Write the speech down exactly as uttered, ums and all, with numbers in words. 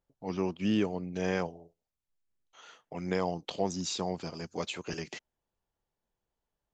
Aujourd'hui, on est en, on est en transition vers les voitures électriques.